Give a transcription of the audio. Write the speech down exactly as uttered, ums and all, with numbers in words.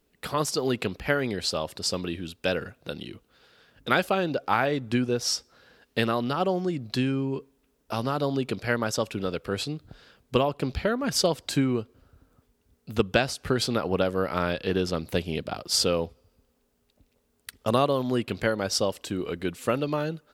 constantly comparing yourself to somebody who's better than you. And I find I do this, and I'll not only do, I'll not only compare myself to another person, but I'll compare myself to the best person at whatever I, it is I'm thinking about. So I'll not only compare myself to a good friend of mine,